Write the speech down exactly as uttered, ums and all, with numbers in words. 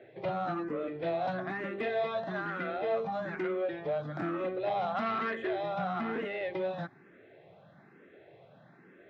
لا شايب